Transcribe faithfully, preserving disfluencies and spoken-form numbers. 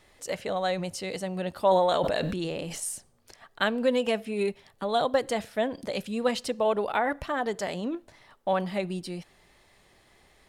if you'll allow me to, is I'm going to call a little bit of B S. I'm going to give you a little bit different, that if you wish to borrow our paradigm on how we do